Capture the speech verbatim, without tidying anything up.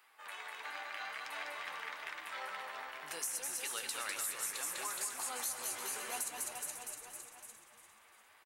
The circulatory system works closely with the rest of